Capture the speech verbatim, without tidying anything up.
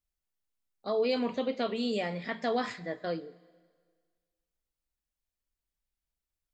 او هي مرتبطة بيه يعني حتى واحدة طيب.